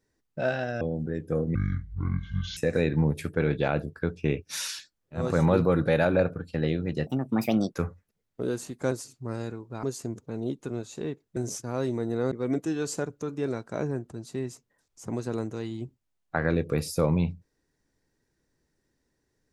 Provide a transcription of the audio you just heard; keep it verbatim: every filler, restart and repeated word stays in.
Ah, hombre, Tommy, se reír mucho, pero ya, yo creo que ya No, podemos sí. volver a hablar porque le digo que ya tengo como sueñito. Oye, sí, casi madrugamos tempranito, no sé, pensado y mañana igualmente yo estar todo el día en la casa, entonces estamos hablando ahí. Hágale pues, Tommy.